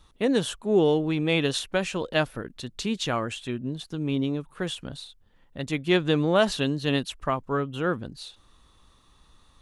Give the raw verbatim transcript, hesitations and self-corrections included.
In the school, we made a special effort to teach our students the meaning of Christmas and to give them lessons in its proper observance.